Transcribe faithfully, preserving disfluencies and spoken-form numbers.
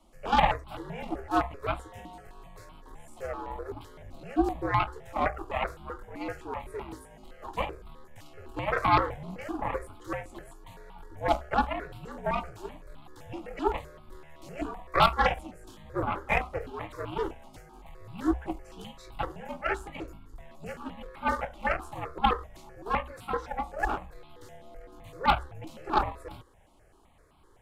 But I'm meeting with healthy residents. So, you want to talk about recreational choices. Okay? There are numerous choices. Whatever you want to do, you can do it. You are places who are open for you. You could teach at university. You could become a counselor or write a social reform. What? Mickey Robinson.